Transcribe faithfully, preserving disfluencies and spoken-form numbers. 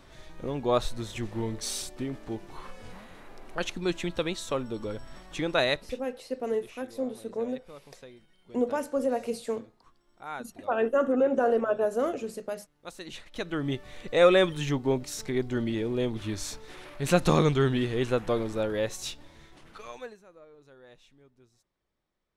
Eu não gosto dos Dewgongs, tem um pouco. Acho que o meu time tá bem sólido agora. Tirando a App. Tu sais, pendant une fraction de seconde, ne pas se poser la question. Ah, par exemple, même dans les magasins, je sais pas. Nossa, ele já quer dormir. É, eu lembro dos Dewgongs querer dormir, eu lembro disso. Eles adoram dormir, eles adoram usar rest. Como eles adoram usar rest, meu Deus do céu.